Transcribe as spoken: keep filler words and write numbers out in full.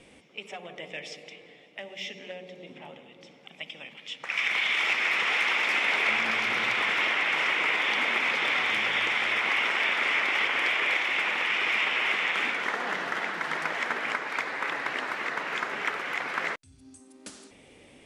It's our diversity, and we should learn to be proud of it. Thank you very much.